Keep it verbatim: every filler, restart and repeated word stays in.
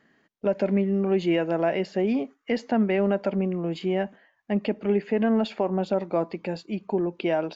La terminologia de la essa i és també una terminologia en què proliferen les formes argòtiques i col·loquials.